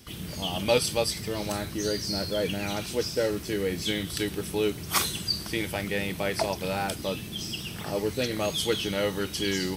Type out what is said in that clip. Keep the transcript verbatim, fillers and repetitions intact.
Uh, most of us are throwing wacky rigs right now. I switched over to a Zoom Super Fluke, seeing if I can get any bites off of that, but uh, we're thinking about switching over to